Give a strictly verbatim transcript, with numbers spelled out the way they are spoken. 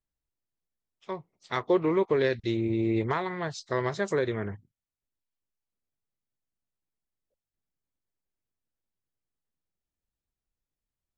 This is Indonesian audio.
Oh, aku dulu kuliah di Malang, Mas. Kalau Masnya kuliah di mana?